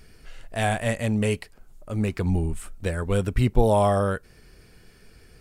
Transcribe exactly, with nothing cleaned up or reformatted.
uh, and, and make uh, make a move there, where the people are